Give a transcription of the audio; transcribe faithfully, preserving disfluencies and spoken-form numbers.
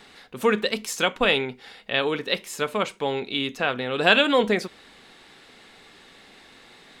Då får du lite extra poäng och lite extra försprång i tävlingen. Och det här är väl någonting som